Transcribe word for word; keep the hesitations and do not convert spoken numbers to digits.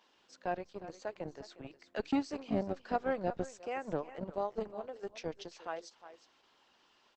Skariki the Second this week, accusing him of covering up a scandal involving one of the church's highest